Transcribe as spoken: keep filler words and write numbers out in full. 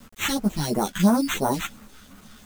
Shopify dot com slash